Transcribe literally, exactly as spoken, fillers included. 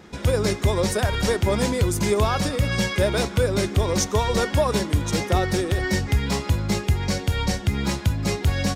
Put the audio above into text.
Били коло церкви, бо не міг співати, тебе били коло школи, бо не міг читати.